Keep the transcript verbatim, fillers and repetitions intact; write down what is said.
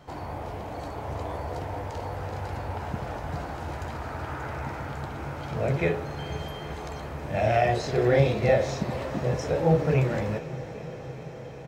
Like it? Ah, it's the rain, yes. That's the opening rain.